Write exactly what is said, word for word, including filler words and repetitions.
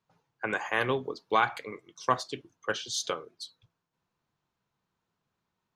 And the handle was black and encrusted with precious stones.